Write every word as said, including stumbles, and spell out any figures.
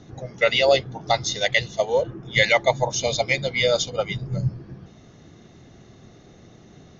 Comprenia la importància d'aquell favor i allò que forçosament havia de sobrevindre.